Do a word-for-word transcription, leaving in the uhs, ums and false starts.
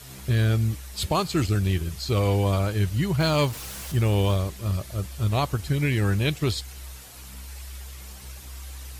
and sponsors are needed. So uh, if you have, you know, uh, uh, an opportunity or an interest